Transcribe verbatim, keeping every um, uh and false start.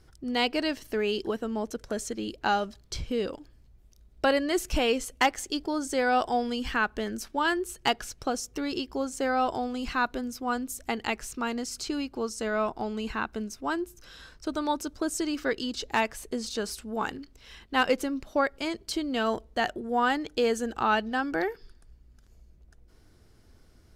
negative three with a multiplicity of two. But in this case, x equals zero only happens once, x plus three equals zero only happens once, and x minus two equals zero only happens once. So the multiplicity for each x is just one. Now it's important to note that one is an odd number,